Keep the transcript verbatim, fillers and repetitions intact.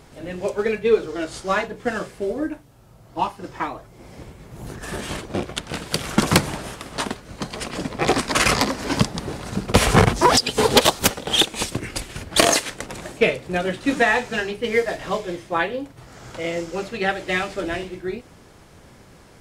And then what we're going to do is we're going to slide the printer forward off of the pallet. Okay, now there's two bags underneath it here that help in sliding. And once we have it down to a ninety degree,